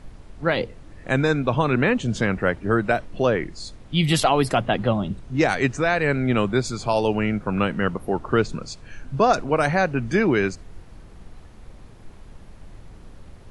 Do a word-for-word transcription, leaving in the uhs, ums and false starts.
Right. And then the Haunted Mansion soundtrack, you heard, that plays. You've just always got that going. Yeah, it's that and, you know, This Is Halloween from Nightmare Before Christmas. But what I had to do is